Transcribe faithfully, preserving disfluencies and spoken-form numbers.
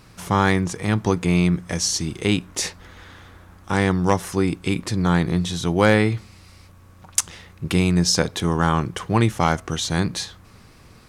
finds Amplagame S C eight. I am roughly eight to nine inches away. Gain is set to around twenty-five percent.